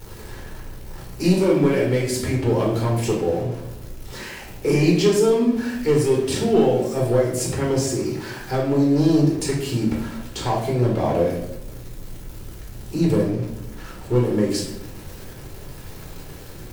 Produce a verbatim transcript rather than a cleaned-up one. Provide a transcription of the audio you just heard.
even when it makes people uncomfortable. Ageism is a tool of white supremacy, and we need to keep talking about it, even when it makes